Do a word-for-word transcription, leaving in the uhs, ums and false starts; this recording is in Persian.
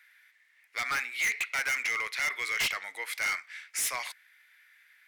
و من یک قدم جلوتر گذاشتم و گفتم ساخت